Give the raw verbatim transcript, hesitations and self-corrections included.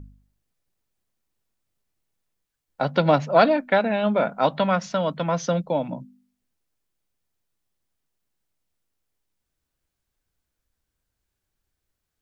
Automação. Olha, caramba. Automação, automação como?